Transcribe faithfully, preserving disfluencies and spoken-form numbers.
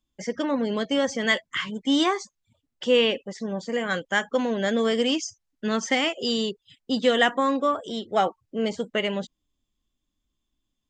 Eso es como muy motivacional. Hay días que pues uno se levanta como una nube gris, no sé, y, y yo la pongo y wow, me super emociona.